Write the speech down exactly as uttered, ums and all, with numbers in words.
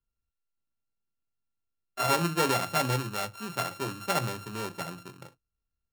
然后这两扇门里呢，至少就一扇门是没有讲解的。